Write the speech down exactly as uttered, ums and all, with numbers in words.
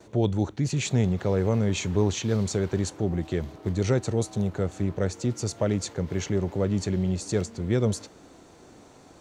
По двухтысячные Николай Иванович был членом Совета Республики. Поддержать родственников и проститься с политиком пришли руководители министерств и ведомств,